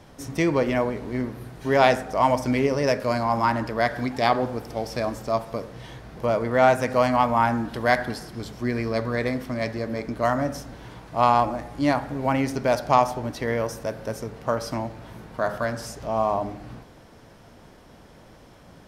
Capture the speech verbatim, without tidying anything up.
do, but you know, we, we realized almost immediately that going online and direct, and we dabbled with wholesale and stuff, but but we realized that going online direct was, was really liberating from the idea of making garments. Um, you know, we want to use the best possible materials. That, that's a personal preference. Um,